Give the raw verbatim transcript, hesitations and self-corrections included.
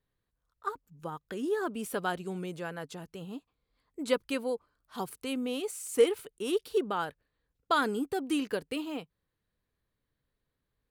آپ واقعی آبی سواریوں میں جانا چاہتے ہیں جبکہ وہ ہفتے میں صرف ایک ہی بار پانی تبدیل کرتے ہیں؟